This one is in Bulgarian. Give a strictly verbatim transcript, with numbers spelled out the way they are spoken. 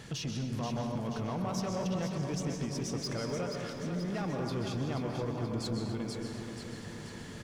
Ще един-двама от моя канал, аз имам още някакви двеста и петдесет сабскрайбера. Няма развършени, няма хора, които да се удовлетворят.